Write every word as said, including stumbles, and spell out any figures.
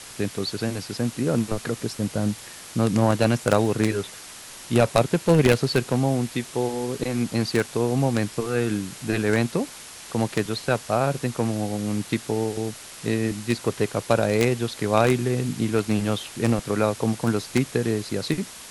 Entonces en ese sentido no creo que estén tan, no, no vayan a estar aburridos. Y aparte podrías hacer como un tipo en, en cierto momento del, del evento, como que ellos se aparten, como un tipo eh, discoteca para ellos, que bailen, y los niños en otro lado como con los títeres y así.